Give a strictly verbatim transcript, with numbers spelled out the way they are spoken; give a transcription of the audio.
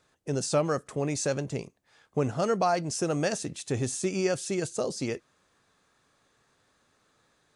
in the summer of twenty seventeen, when Hunter Biden sent a message to his C E F C associate